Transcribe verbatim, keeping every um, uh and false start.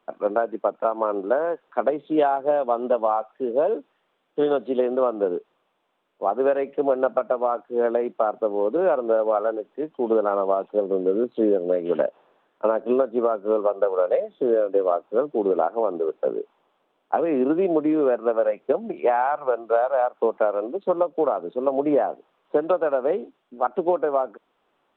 ரெண்டாயிரத்தி பத்தாம் ஆண்டுல கடைசியாக வந்த வாக்குகள் கிளிநொச்சியிலிருந்து வந்தது. அது வரைக்கும் எண்ணப்பட்ட வாக்குகளை பார்த்தபோது அந்த வளனுக்கு கூடுதலான வாக்குகள் இருந்தது ஸ்ரீதரனை விட. ஆனால் கிளிநொச்சி வாக்குகள் வந்தவுடனே ஸ்ரீதரனுடைய வாக்குகள் கூடுதலாக வந்துவிட்டது. அது இறுதி முடிவு வர்ற வரைக்கும் யார் வென்றார் யார் தோற்றார் என்று சொல்லக்கூடாது, சொல்ல முடியாது. சென்ற தடவை வட்டுக்கோட்டை வாக்கு